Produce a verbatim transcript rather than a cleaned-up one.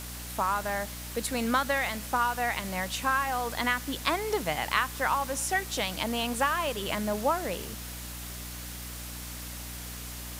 father, between mother and father and their child, and at the end of it, after all the searching and the anxiety and the worry,